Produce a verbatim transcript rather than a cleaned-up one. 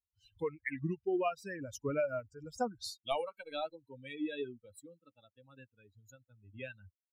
con el grupo base de la Escuela de Artes Las Tablas. La obra, cargada con comedia y educación, tratará temas de tradición santanderiana,